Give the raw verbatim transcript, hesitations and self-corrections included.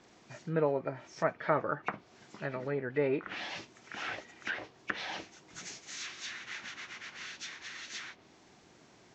middle of the front cover at a later date.